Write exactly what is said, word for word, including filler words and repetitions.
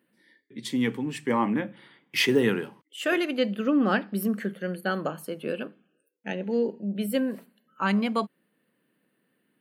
için yapılmış bir hamle işe de yarıyor. Şöyle bir de durum var. Bizim kültürümüzden bahsediyorum. Yani bu bizim anne baba